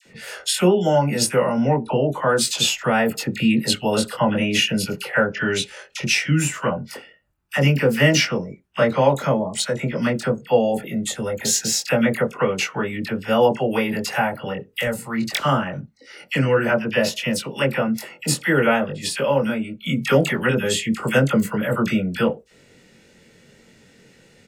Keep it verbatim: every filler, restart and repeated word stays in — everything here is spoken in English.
So long as there are more goal cards to strive to beat, as well as combinations of characters to choose from, I think eventually, like all co-ops, I think it might evolve into like a systemic approach where you develop a way to tackle it every time in order to have the best chance. Like um, in Spirit Island, you say, oh no, you, you don't get rid of those, you prevent them from ever being built.